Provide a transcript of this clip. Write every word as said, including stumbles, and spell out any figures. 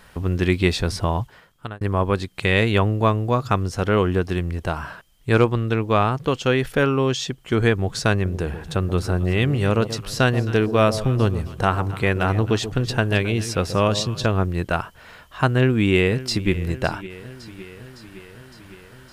분들이 계셔서 하나님 아버지께 영광과 감사를 올려드립니다. 여러분들과 또 저희 펠로우십 교회 목사님들, 전도사님, 여러 집사님들과 성도님 다 함께 나누고 싶은 찬양이 있어서 신청합니다. 하늘 위의 집입니다.